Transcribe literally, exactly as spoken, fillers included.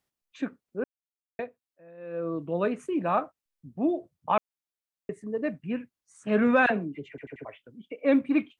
çıktı. Eee, dolayısıyla bu de bir serüven başladı. İşte empirik